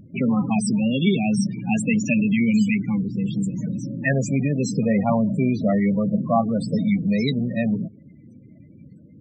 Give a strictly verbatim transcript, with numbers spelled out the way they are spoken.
term or possibility, as as things tend to do in big conversations like this. And as we do this today, how enthused are you about the progress that you've made? And, and